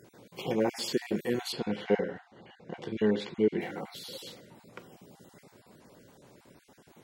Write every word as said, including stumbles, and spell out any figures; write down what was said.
cannot see an innocent affair at the nearest movie house.